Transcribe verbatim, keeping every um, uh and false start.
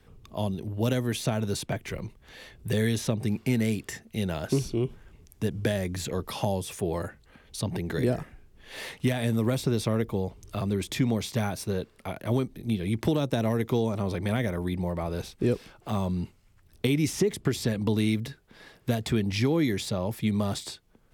on whatever side of the spectrum, there is something innate in us mm-hmm. that begs or calls for something greater. Yeah. Yeah, and the rest of this article, um, there was two more stats that I, I went, you know, you pulled out that article, and I was like, man, I got to read more about this. Yep. Um, eighty-six percent believed that to enjoy yourself, you must